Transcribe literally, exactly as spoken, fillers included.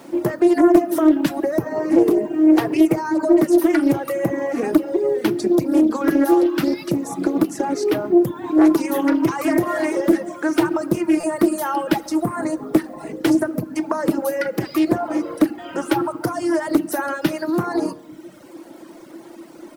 Baby, no get fun today. Baby, I go to spend your day. To give me good love, good kiss, good touch, girl. Like you want, how you want it. Cause I'ma give you anyhow that you want it. Just a pretty boy you wear, baby, know it. Cause I'ma call you anytime in the morning.